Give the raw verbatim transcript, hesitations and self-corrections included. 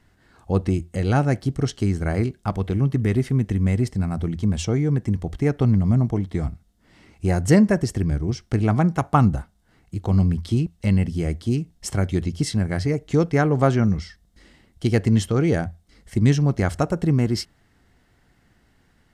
ότι Ελλάδα, Κύπρος και Ισραήλ αποτελούν την περίφημη τριμερή στην Ανατολική Μεσόγειο με την υποπτία των Ηνωμένων Πολιτειών. Η ατζέντα της τριμερούς περιλαμβάνει τα πάντα: οικονομική, ενεργειακή, στρατιωτική συνεργασία και ό,τι άλλο βάζει ο νους. Και για την ιστορία, θυμίζουμε ότι αυτά τα τριμερή